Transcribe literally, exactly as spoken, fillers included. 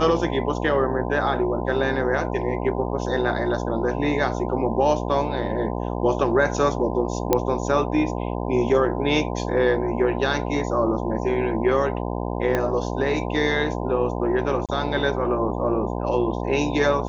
de los equipos que obviamente, al igual que en la N B A, tienen equipos pues, en, la, en las grandes ligas, así como Boston, eh, Boston Red Sox, Boston, Boston Celtics, New York Knicks, eh, New York Yankees, o los Mets de New York, eh, los Lakers, los Dodgers de Los Ángeles, o los, o los, o los Angels,